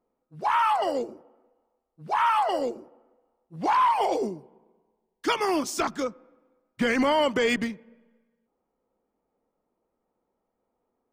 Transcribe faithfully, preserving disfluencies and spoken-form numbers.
Whoa! Whoa! Whoa! Come on, sucker! Game on, baby!